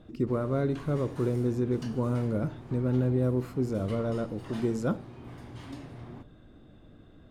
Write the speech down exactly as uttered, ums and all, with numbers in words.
Kibwa abaaliko abakulembeze b'eggwanga ne bannabyabufuzi abalala okugeza